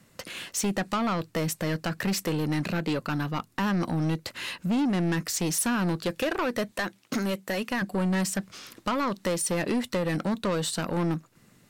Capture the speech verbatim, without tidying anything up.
siitä palautteesta, jota kristillinen radiokanava M on nyt viimemmäksi saanut. Ja kerroit, että, että ikään kuin näissä palautteissa ja yhteydenotoissa on